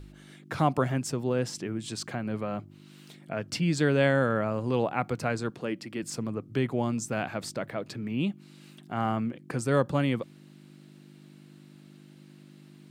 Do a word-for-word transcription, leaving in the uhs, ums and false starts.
comprehensive list. It was just kind of a, a teaser there, or a little appetizer plate to get some of the big ones that have stuck out to me, because um, there are plenty of